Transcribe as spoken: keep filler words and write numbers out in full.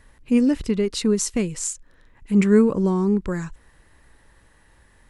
He lifted it to his face and drew a long breath.